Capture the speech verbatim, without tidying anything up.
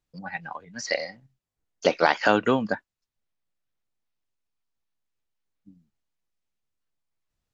ngoài Hà Nội thì nó sẽ lạc lạc hơn đúng không ta? Ừ.